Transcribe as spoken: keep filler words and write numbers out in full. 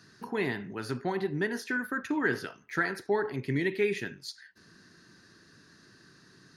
Quinn was appointed Minister for Tourism, Transport and Communications.